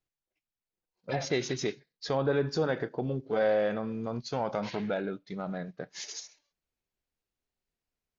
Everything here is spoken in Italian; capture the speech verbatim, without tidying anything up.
Eh sì, sì, sì, sono delle zone che comunque non, non sono tanto belle ultimamente.